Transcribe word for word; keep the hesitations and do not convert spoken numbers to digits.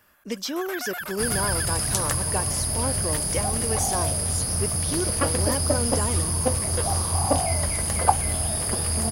The jewelers at Blue Nile dot com have got sparkle down to a science with beautiful lab-grown diamonds.